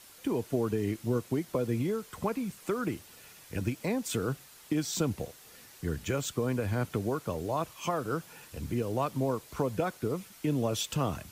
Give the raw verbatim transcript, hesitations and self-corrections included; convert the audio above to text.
to a four-day work week by the year twenty thirty? And the answer is simple. You're just going to have to work a lot harder and be a lot more productive in less time.